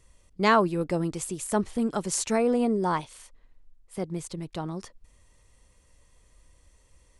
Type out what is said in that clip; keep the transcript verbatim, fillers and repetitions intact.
"Now you are going to see something of Australian life," said Mister MacDonald.